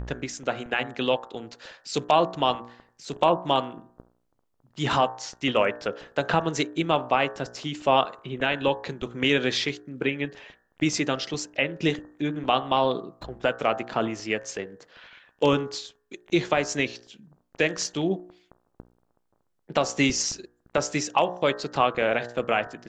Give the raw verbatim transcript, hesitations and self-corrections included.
ein bisschen da hineingelockt und sobald man, sobald man die hat, die Leute, dann kann man sie immer weiter tiefer hineinlocken, durch mehrere Schichten bringen, bis sie dann schlussendlich irgendwann mal komplett radikalisiert sind. Und ich weiß nicht, denkst du, dass dies, dass dies auch heutzutage recht verbreitet